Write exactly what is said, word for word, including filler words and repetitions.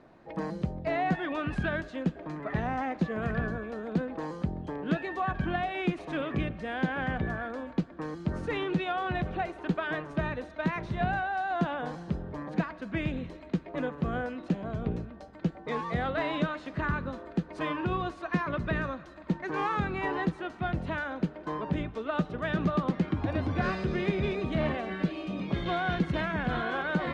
Everyone's searching for action, looking for a place to get down. Seems the only place to find satisfaction has got to be in a fun town. In L A or Chicago, Saint Louis or Alabama, as long as it's a fun town where people love to ramble. And it's got to be, yeah, fun town.